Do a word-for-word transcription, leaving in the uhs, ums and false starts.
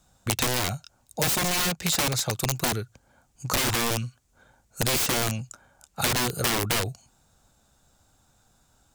बिथाङा असमिया फिसार सावथुनफोर गबन, रिशां आरो राउडआव